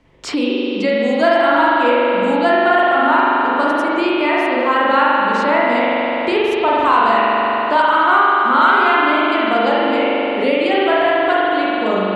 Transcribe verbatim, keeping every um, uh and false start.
छी जे गूगल अहाँके गूगल पर अहाँक उपस्थितिकेँ सुधारबाक विषयमे टिप्स पठाबय तऽ अहाँ हाँ या नहि के बगलमे रेडियल बटन पर क्लिक करू।